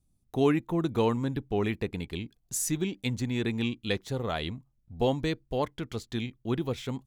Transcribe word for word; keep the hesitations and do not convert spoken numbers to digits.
Kozhikode government പോളിടെക്നിക്കിൽ civil എഞ്ചിനീയറിംഗിൽ ലക്ചററായും Bombay port ട്രസ്റ്റിൽ ഒരു വർഷം